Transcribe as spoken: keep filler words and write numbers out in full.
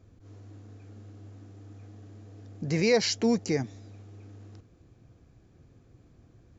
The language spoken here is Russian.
две штуки